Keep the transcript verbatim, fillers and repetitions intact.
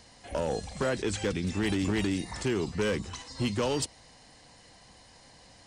Oh, Fred is getting greedy, greedy, too big. He goes